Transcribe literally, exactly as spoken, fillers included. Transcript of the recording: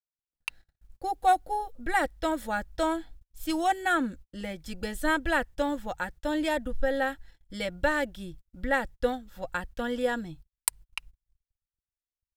Kukoku blaatɔ̃ vɔ atɔ̃ si wonam le dzigbezã blaatɔ̃ vɔ atɔ̃lia ɖuƒe la le bagi blaatɔ̃ vɔ atɔ̃lia me.